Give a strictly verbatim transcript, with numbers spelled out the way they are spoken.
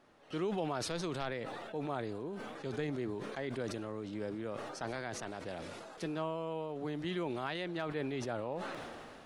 သူတို့ပေါ်မှာဆွဲဆိုထားတဲ့ပုံမှန်တွေကိုရုပ်သိမ်းပေးဖို့အဲ့ဒီအတွက်ကျွန်တော်တို့ရည်ရွယ်ပြီးတော့စံခါကဆန္ဒပြတာပဲကျွန်တော်ဝင်ပြီးတော့၅ရက်မြောက်တဲ့နေ့ကျတော့